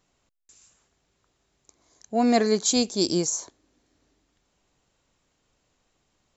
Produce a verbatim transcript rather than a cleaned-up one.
умерли чики из